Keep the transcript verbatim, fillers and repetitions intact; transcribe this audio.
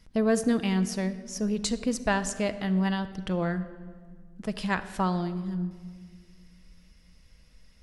There was no answer, so he took his basket and went out the door, the cat following him.